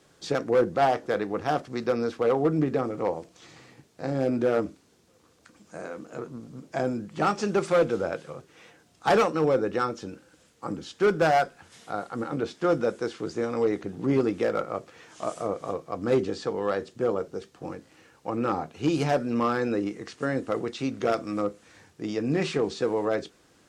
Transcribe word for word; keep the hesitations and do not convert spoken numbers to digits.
sent word back that it would have to be done this way or wouldn't be done at all. And, uh, uh, and Johnson deferred to that. I don't know whether Johnson understood that. Uh, I mean, understood that this was the only way you could really get a, a, a, a major civil rights bill at this point, or not. He had in mind the experience by which he'd gotten the, the initial civil rights